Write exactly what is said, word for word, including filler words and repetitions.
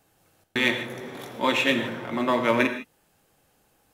Очень много времени.